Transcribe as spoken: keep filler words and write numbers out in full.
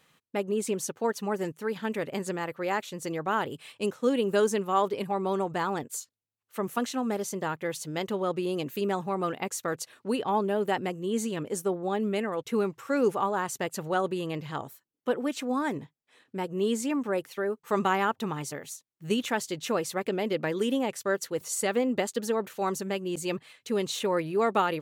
Magnesium supports more than three hundred enzymatic reactions in your body, including those involved in hormonal balance. From functional medicine doctors to mental well-being and female hormone experts, we all know that magnesium is the one mineral to improve all aspects of well-being and health. But which one? Magnesium Breakthrough from Bioptimizers, the trusted choice recommended by leading experts with seven best-absorbed forms of magnesium to ensure your body